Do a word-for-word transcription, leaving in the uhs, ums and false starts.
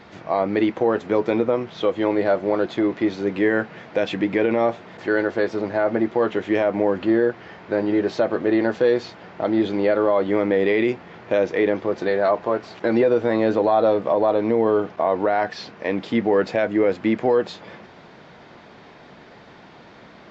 uh, MIDI ports built into them, so if you only have one or two pieces of gear, that should be good enough. If your interface doesn't have MIDI ports, or if you have more gear, then you need a separate MIDI interface. I'm using the Edirol U M eight eighty. It has eight inputs and eight outputs. And the other thing is a lot of a lot of newer uh, racks and keyboards have U S B ports.